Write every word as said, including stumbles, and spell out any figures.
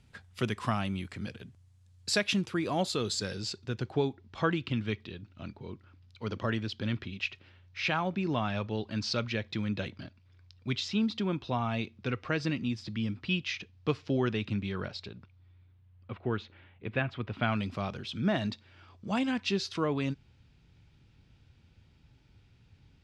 for the crime you committed. Section three also says that the, quote, party convicted, unquote, or the party that's been impeached, shall be liable and subject to indictment, which seems to imply that a president needs to be impeached before they can be arrested. Of course, if that's what the Founding Fathers meant, why not just throw in